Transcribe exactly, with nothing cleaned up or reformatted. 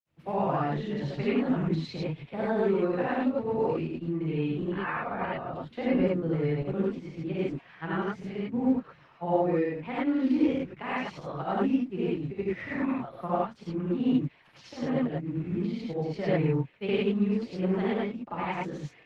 Og jeg synes, det er så spændende, når man siger, jeg havde jo hørt på en, en arbejder og støtte med kunstig intelligens. Han har også set et bog, og øh, han er lidt begejstret og lidt bekymret for teknologien. Selvom der er en politisk sprog, så er det jo fake news, eller nogle af de biases,